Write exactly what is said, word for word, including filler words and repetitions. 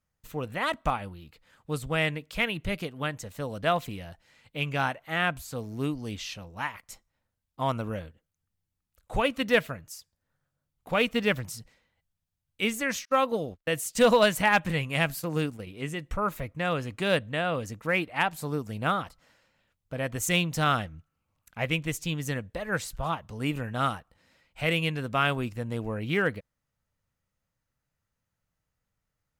for that bye week was when Kenny Pickett went to Philadelphia and got absolutely shellacked on the road. Quite the difference. Quite the difference. Is there struggle that still is happening? Absolutely. Is it perfect? No. Is it good? No. Is it great? Absolutely not. But at the same time, I think this team is in a better spot, believe it or not, heading into the bye week than they were a year ago.